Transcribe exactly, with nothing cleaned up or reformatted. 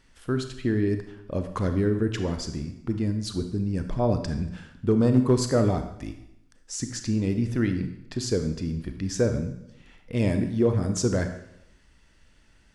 First period of clavier virtuosity begins with the Neapolitan Domenico Scarlatti, sixteen eighty-three to seventeen fifty-seven, and Johann Sebastian